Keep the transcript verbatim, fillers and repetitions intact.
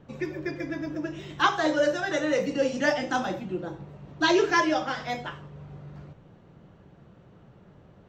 After you go to say the video, you don't enter my video now. Now you carry your hand enter.